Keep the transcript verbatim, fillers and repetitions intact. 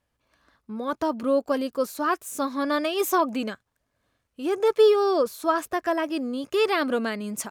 म त ब्रोकोलीको स्वाद सहन नै सक्दिनँ, यद्यपि यो स्वास्थ्यका लागि निकै राम्रो मानिन्छ।